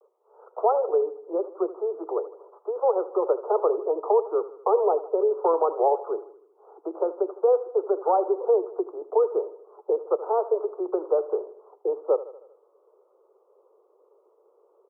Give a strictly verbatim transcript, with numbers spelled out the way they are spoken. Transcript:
Quietly, yet strategically, Stifel has built a company and culture unlike any firm on Wall Street. Because success is the drive it takes to keep pushing. It's the passion to keep investing. It's the